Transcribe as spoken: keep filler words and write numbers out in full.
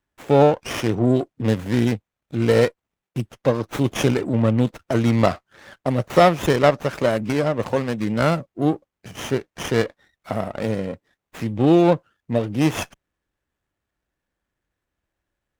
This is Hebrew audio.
או שהוא מביא להתפרצות של לאומנות אלימה. המצב שאליו צריך להגיע בכל מדינה הוא שהציבור מרגיש